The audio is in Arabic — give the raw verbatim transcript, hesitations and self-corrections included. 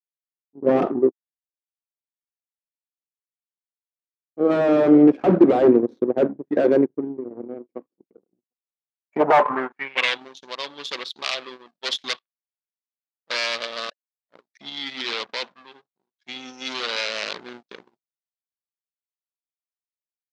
ومش حد بعينه، بس بحب في أغاني كل أغنية لشخص كده. في بابلو، في مروان موسى، مروان موسى باسمع له البوصلة. آآ في بابلو، في مين تاني؟